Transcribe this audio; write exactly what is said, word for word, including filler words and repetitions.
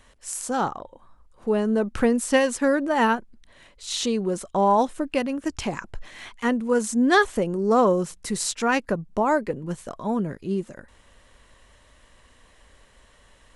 So, when the princess heard that, she was all for getting the tap, and was nothing loath to strike a bargain with the owner either.